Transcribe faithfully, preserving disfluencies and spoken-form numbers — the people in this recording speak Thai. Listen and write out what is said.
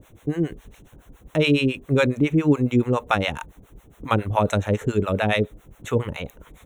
อืม ไอ้เงินที่พี่วุ้นยืมเราไปอะ มันพอจะใช้คืนเราได้ช่วงไหนอะ?